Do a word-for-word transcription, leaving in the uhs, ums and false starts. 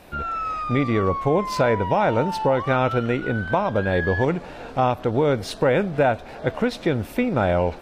Media reports say the violence broke out in the Imbaba neighbourhood after word spread that a Christian female